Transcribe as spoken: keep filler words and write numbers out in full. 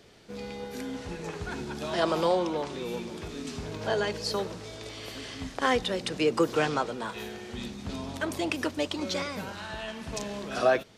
I am an old, lonely woman. My life is over. I try to be a good grandmother now. I'm thinking of making jam. I like